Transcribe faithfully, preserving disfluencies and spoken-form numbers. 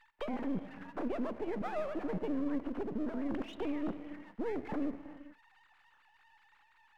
And I'll get up to your bio and everything, and like, you couldn't really understand where it's coming